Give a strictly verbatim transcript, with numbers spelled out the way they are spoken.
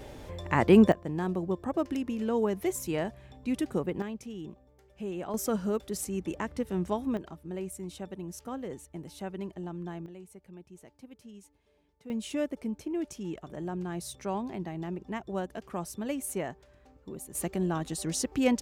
adding that the number will probably be lower this year due to COVID nineteen. He also hoped to see the active involvement of Malaysian Chevening scholars in the Chevening Alumni Malaysia Committee's activities to ensure the continuity of the alumni's strong and dynamic network across Malaysia, who is the second largest recipient